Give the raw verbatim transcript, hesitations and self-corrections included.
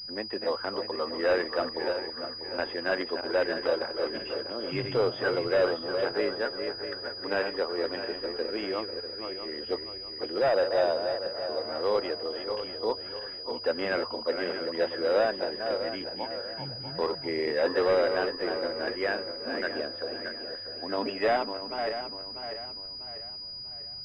realmente trabajando por la unidad del campo nacional y popular en todas las provincias, ¿no? Y esto se ha logrado en muchas de ellas. Una de ellas obviamente es Entre Ríos. Eh, yo saludar acá al gobernador y a todo su equipo, y también a los compañeros de la Unidad Ciudadana, del terrorismo, porque han llevado adelante una alianza, una, alianza, una unidad